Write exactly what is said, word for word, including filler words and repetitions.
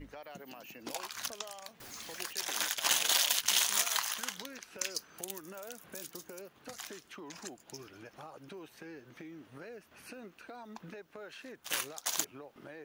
Care are mașini nou, ăla produce bine. Ar trebui să pună, pentru că toate ciurucurile aduse din vest sunt cam depășite la kilometri.